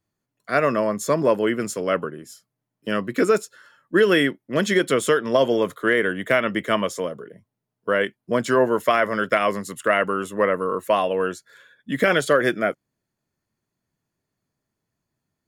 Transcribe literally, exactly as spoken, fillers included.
I don't know, on some level, even celebrities, you know, because that's really, once you get to a certain level of creator, you kind of become a celebrity, right? Once you're over five hundred thousand subscribers, whatever, or followers, you kind of start hitting that